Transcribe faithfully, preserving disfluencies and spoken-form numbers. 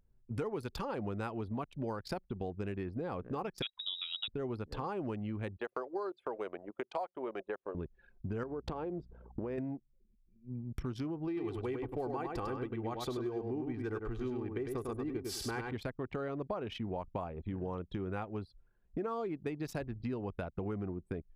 There was a time when that was much more acceptable than it is now. It's not acceptable. There was a time when you had different words for women. You could talk to women differently. There were times when, presumably, it was, it was way, way before, before my time, time but, but you watch some of the old movies, movies that are presumably based on something, you could smack your secretary on the butt as she walked by if you wanted to, and that was, you know, they just had to deal with that, the women would think.